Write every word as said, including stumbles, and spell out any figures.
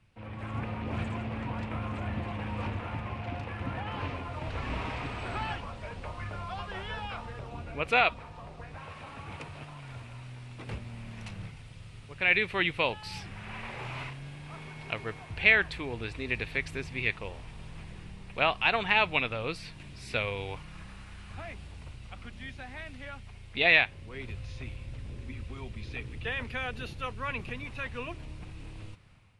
What's up? What can I do for you folks? A repair tool is needed to fix this vehicle. Well, I don't have one of those, so... Hey, I could use a hand here. Yeah, yeah. Wait and see. We will be safe. The cam car just stopped running. Can you take a look?